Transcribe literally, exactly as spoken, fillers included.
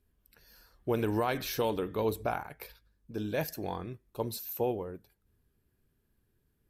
When the right shoulder goes back, the left one comes forward.